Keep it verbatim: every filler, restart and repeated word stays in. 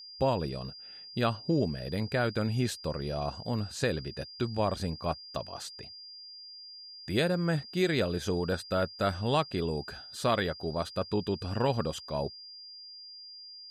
paljon ja huumeiden käytön historiaa on selvitetty varsin kattavasti. Tiedämme kirjallisuudesta, että Lucky Luke-sarjakuvasta tutut rohdoskaup-